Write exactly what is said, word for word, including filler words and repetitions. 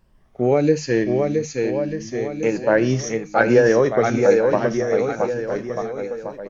¿Cuál es el, cuál es el, cuál es el, el país el a día de hoy? Pues el país más